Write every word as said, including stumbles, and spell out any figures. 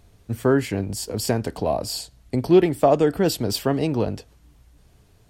versions of Santa Claus, including Father Christmas from England.